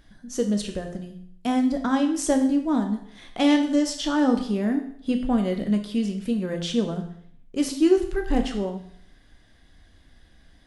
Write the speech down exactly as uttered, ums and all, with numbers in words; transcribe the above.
said Mister Bethany. "And I'm seventy-one, and this child here," he pointed an accusing finger at Sheila, "is youth perpetual."